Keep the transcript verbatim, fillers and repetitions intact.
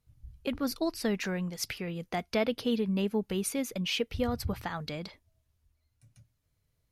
It was also during this period that dedicated naval bases and shipyards were founded.